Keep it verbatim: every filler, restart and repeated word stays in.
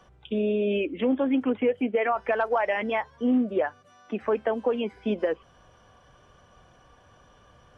que juntos inclusive fizeram aquela guarânia índia, que foi tão conhecida.